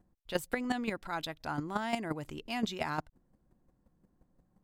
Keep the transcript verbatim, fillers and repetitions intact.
Just bring them your project online or with the Angie app,